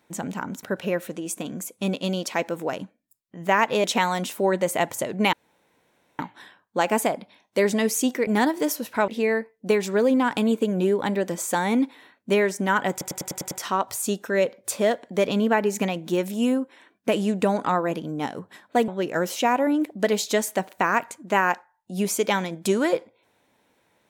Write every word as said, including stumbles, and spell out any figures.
sometimes prepare for these things in any type of way. That is a challenge for this episode. Now, like I said, there's no secret. None of this was probably here. There's really not anything new under the sun. There's not a top secret tip that anybody's going to give you that you don't already know. Like, probably earth-shattering, but it's just the fact that you sit down and do it